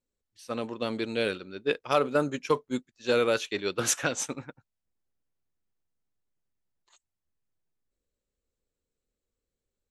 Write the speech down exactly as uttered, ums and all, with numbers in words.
Biz sana buradan birini verelim dedi. Harbiden bir çok büyük bir ticari araç geliyordu az kalsın.